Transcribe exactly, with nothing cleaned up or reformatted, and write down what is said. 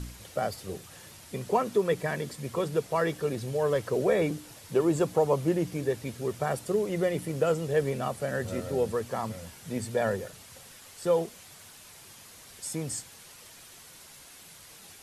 to pass through. In quantum mechanics, because the particle is more like a wave, there is a probability that it will pass through, even if it doesn't have enough energy right. to overcome right. this barrier. So, since